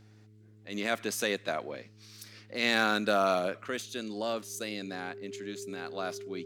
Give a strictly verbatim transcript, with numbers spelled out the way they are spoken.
And you have to say it that way. And uh, Christian loved saying that, introducing that last week.